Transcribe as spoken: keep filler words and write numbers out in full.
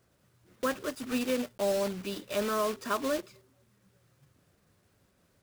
What was written on the emerald tablet?